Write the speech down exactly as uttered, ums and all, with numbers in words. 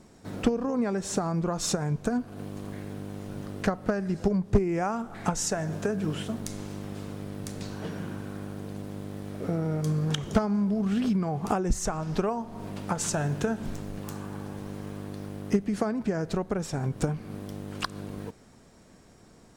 Torroni Alessandro, assente. Cappelli Pompea, assente, giusto? Ehm, Tamburrino Alessandro, assente. Epifani Pietro, presente.